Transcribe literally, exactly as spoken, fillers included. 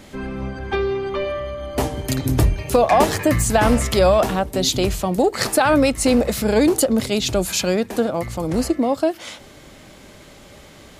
Vor achtundzwanzig Jahren hat Stefan Buck zusammen mit seinem Freund Christoph Schröter angefangen Musik zu machen.